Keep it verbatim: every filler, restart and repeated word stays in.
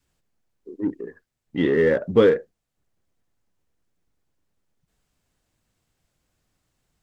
Yeah, but